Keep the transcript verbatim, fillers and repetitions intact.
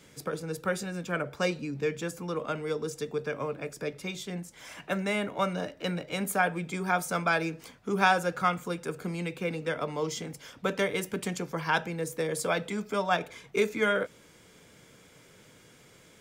This person, this person isn't trying to play you. They're just a little unrealistic with their own expectations. And then on the in the inside, we do have somebody who has a conflict of communicating their emotions, but there is potential for happiness there. So I do feel like if you're